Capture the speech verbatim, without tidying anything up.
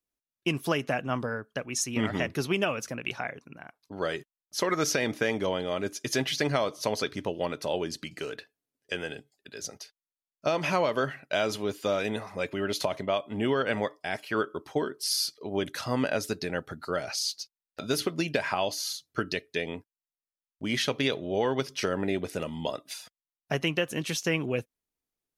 inflate that number that we see in mm-hmm. our head, because we know it's going to be higher than that. Right. Sort of the same thing going on. It's it's interesting how it's almost like people want it to always be good, and then it, it isn't. Um, however, as with, uh, you know, like we were just talking about, newer and more accurate reports would come as the dinner progressed. This would lead to House predicting, "We shall be at war with Germany within a month." I think that's interesting with